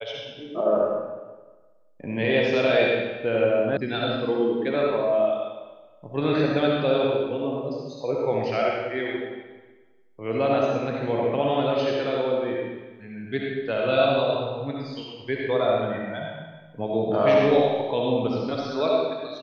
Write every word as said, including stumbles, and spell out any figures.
اكتشفت اه. ان هي سرقت آه، ستين ألف روبل وكده. فالمفروض ان خدامه الطياره بتقول لها انا لست سارقها ومش عارف ايه. فبيقول لها انا هستناكي بره. طبعا هو ما يقدرش يقتلها جوه البيت، لان البيت لا يخضع لحكومه السلطه، بيت دول المانيا، فاهم؟ ما جو- ما فيش جوه قانون، بس في نفس الوقت